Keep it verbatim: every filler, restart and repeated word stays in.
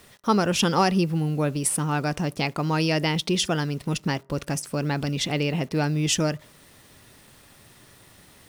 Hamarosan archívumunkból visszahallgathatják a mai adást is, valamint most már podcast formában is elérhető a műsor.